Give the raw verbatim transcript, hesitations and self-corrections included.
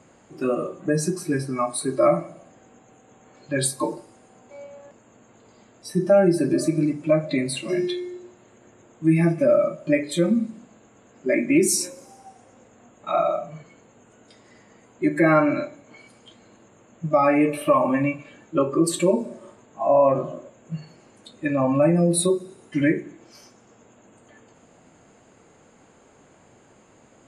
the basics lesson of sitar. Let's go. Sitar is a basically plucked instrument. We have the plectrum like this. Uh, you can buy it from any local store or in online also today.